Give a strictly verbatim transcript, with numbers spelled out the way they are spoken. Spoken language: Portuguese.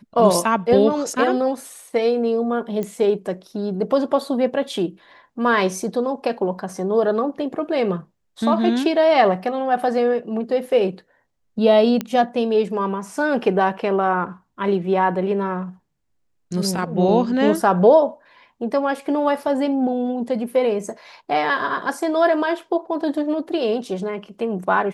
no Ó, eu sabor, não, eu sabe? não sei nenhuma receita que depois eu posso ver pra ti. Mas se tu não quer colocar cenoura, não tem problema. Só Uhum, retira ela, que ela não vai fazer muito efeito. E aí já tem mesmo a maçã que dá aquela aliviada ali na, no no, sabor, no, no né? sabor. Então acho que não vai fazer muita diferença. É, a, a cenoura é mais por conta dos nutrientes, né? Que tem vários